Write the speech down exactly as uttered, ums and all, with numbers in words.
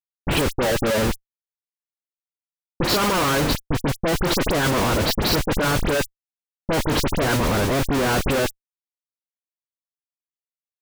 To summarize, you can focus the camera on a specific object, focus the camera on an empty object,